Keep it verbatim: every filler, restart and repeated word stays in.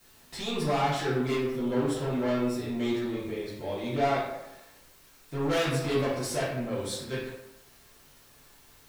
Teams last year who gave the most home runs in Major League Baseball. You got the Reds gave up the second most. The